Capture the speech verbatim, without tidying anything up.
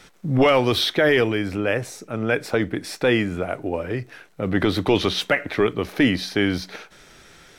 Well, the scale is less, and let's hope it stays that way, uh, because, of course, a spectre at the feast is